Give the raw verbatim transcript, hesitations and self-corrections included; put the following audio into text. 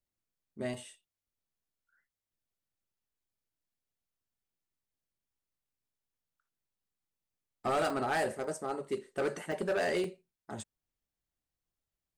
ماشي. اه لا، ما انا عارف، انا بسمع عنه كتير. طب انت احنا كده بقى ايه؟